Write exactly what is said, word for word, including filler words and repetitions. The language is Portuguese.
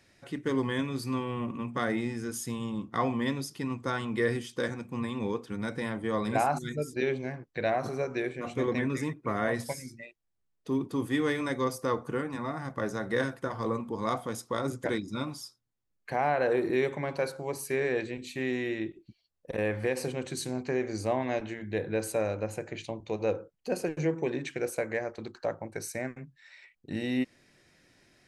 Aqui, pelo menos, num, num país, assim, ao menos que não está em guerra externa com nenhum outro, né? Tem a violência, Graças a mas Deus, né? Graças a Deus, a está gente não pelo tem menos em briga com com paz. ninguém. Tu, tu viu aí o negócio da Ucrânia lá, rapaz? A guerra que tá rolando por lá faz quase três anos. Cara, eu eu ia comentar isso com você. A gente é, vê essas notícias na televisão, né, de, de- dessa, dessa questão toda, dessa geopolítica, dessa guerra toda que está acontecendo.